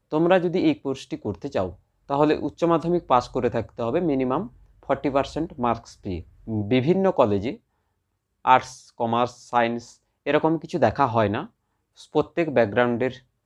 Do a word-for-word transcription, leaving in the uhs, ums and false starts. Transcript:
তোমরা যদি এই কোর্সটি করতে চাও তাহলে উচ্চ মাধ্যমিক পাস করে থাকতে হবে মিনিমাম ফর্টি পার্সেন্ট মার্কস পেয়ে। বিভিন্ন কলেজে আর্টস, কমার্স, সায়েন্স এরকম কিছু দেখা হয় না। প্রত্যেক ব্যাকগ্রাউন্ডের